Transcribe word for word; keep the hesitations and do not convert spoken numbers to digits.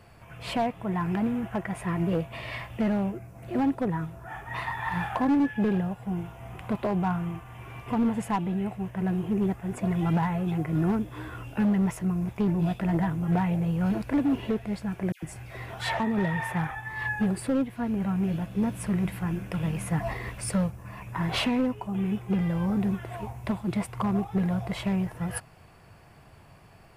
Share ko lang, ganun yung pagkasabi. Pero, iwan ko lang. Uh, comment below kung totoo bang, kung ano masasabi niyo kung talagang hindi napansin ng babae na ganun. Or may masamang motibo ba talaga ang babae na yun. O talagang haters lang talaga siya ni Liza. Yung solid fan ni Ronnie but not solid fan to Liza. So, uh, share your comment below. Don't to just comment below to share your thoughts.